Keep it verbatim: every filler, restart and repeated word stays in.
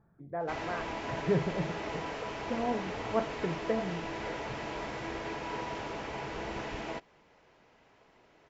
น่ารักมากเจ้าวัดตื่นเต้น